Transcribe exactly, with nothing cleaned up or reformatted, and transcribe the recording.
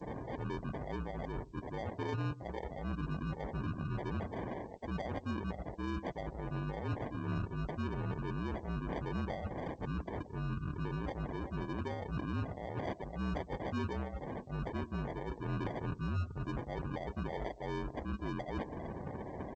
teilweise beklagt werden, aber angewiesen abgewiesen sind. Zum Beispiel im April zweitausendneunzehn in Thüringen in der Nähe von Geschwenda, in der Nähe von Röthenröder im Inntal, da haben Spaziergänger einen toten Säugling gefunden und den zweiten Leichenlauf bei Friedel Leid.